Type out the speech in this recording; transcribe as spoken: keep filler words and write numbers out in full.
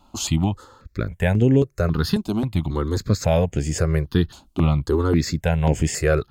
explosivo, planteándolo tan recientemente como el mes pasado, precisamente durante una visita no oficial